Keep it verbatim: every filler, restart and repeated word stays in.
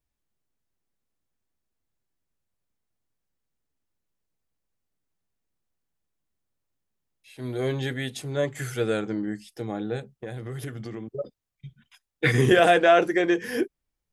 Şimdi önce bir içimden küfrederdim büyük ihtimalle. Yani böyle bir durumda. Yani artık hani